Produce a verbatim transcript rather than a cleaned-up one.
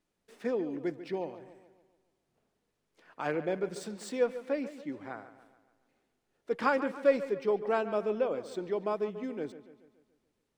filled with joy. I remember the sincere faith you have, the kind of faith that your grandmother Lois and your mother Eunice